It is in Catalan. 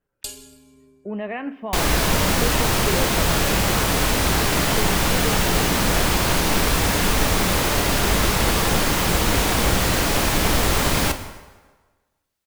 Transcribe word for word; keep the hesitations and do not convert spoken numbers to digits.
Una gran font